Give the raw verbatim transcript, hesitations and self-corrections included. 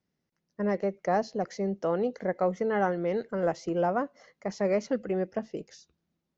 En aquest cas, l'accent tònic recau generalment en la síl·laba que segueix el primer prefix.